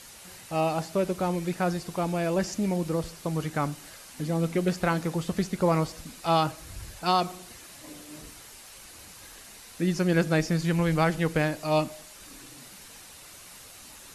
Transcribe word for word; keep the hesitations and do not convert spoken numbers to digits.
A z toho je to, kam vychází z taková moje lesní moudrost, tomu říkám. Takže mám taky obě stránky, takovou sofistikovanost. A, a lidi, co mě neznají, si myslím, že mluvím vážně úplně. A,